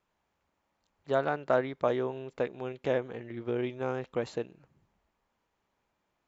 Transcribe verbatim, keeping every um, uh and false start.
Jalan Tari Payong Stagmont Camp and Riverina Crescent